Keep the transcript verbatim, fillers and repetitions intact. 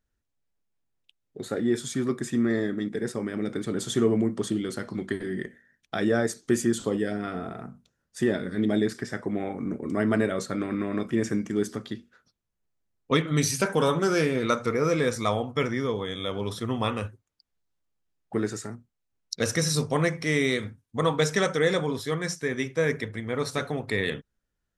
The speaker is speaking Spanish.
O sea, y eso sí es lo que sí me, me interesa o me llama la atención. Eso sí lo veo muy posible. O sea, como que haya especies o haya, sí, animales que sea como, no, no hay manera. O sea, no, no, no tiene sentido esto aquí. Oye, me hiciste acordarme de la teoría del eslabón perdido, güey, en la evolución humana. ¿Cuál es esa? Es que se supone que, bueno, ves que la teoría de la evolución este, dicta de que primero está como que